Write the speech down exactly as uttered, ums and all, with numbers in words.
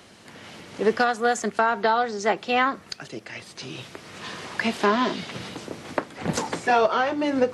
If it costs less than five dollars, does that count? I'll take iced tea. Okay, fine. So I'm in the